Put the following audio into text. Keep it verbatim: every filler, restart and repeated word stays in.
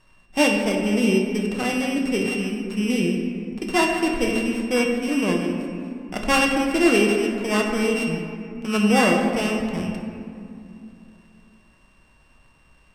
Hence I believe this kind invitation to you to tax your patience for a few moments upon a consideration of cooperation from a moral standpoint.